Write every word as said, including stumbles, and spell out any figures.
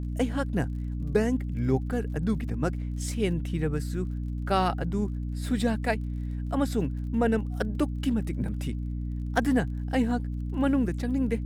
ꯑꯩꯍꯥꯛꯅ bank locker ꯑꯗꯨꯒꯤꯗꯃꯛ ꯁꯦꯟ ꯊꯤꯔꯕꯁꯨ ꯀꯥ ꯑꯗꯨ ꯁꯨꯖꯥ ꯀꯥꯏ ꯑꯃꯁꯨꯡ ꯃꯅꯝ ꯑꯗꯨꯛꯀꯤ ꯃꯇꯤꯛ ꯅꯝꯊꯤ, ꯑꯗꯨꯅ ꯑꯩꯍꯥꯛ ꯃꯅꯨꯡꯗ ꯆꯪꯅꯤꯡꯗꯦ ꯫